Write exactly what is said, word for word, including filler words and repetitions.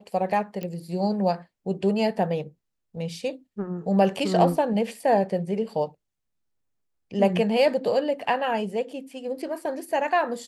تتفرجي على التلفزيون و... والدنيا تمام، ماشي، مم. وملكيش مم. اصلا نفس تنزلي خالص. مم. لكن هي بتقولك انا عايزاكي تيجي وانتي مثلا لسه راجعه من